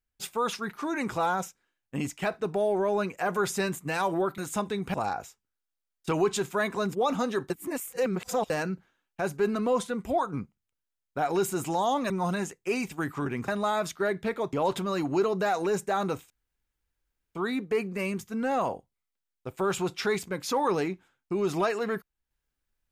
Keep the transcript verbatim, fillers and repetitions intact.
first recruiting class, and he's kept the ball rolling ever since, now working at something class. So which of Franklin's one hundred business then has been the most important? That list is long, and on his eighth recruiting class, Lab's Greg Pickle, he ultimately whittled that list down to th- three big names to know. The first was Trace McSorley, who was lightly recruited